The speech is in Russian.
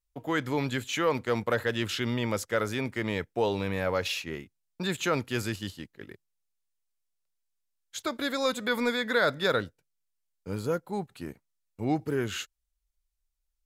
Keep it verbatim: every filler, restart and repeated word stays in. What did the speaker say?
рукой двум девчонкам, проходившим мимо с корзинками, полными овощей. Девчонки захихикали. «Что привело тебя в Новиград, Геральт?» «Закупки, упряжь,